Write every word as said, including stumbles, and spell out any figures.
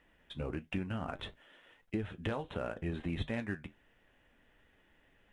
noted do not. If delta is the standard